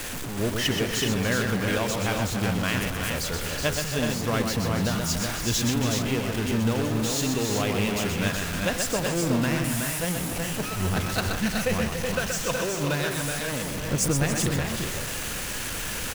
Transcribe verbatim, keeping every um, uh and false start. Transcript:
Bolsheviks in America, but he also happens to be a math professor. That's the thing that drives him nuts. This new idea that there's no single right answer to math. That's the whole math thing. Right. That's the whole math thing. That's the magic.